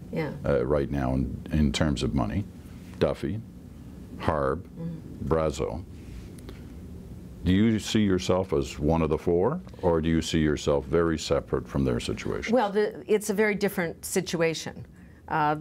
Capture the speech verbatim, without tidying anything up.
yeah. uh, right now in, in terms of money. Duffy, Harb, mm-hmm. Brazeau. Do you see yourself as one of the four, or do you see yourself very separate from their situation? Well, the, it's a very different situation. Uh,